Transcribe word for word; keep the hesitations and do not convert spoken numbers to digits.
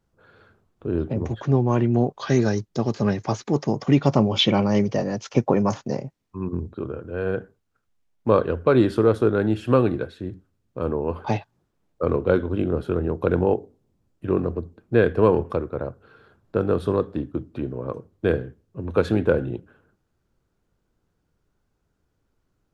と言ってます。僕の周りも海外行ったことない、パスポートの取り方も知らないみたいなやつ結構いますね。うん、そうだよね。まあ、やっぱりそれはそれなりに島国だし、あの、はい。あの外国人がそれなりにお金もいろんなこと、ね、手間もかかるから、だんだんそうなっていくっていうのはね、昔みたいに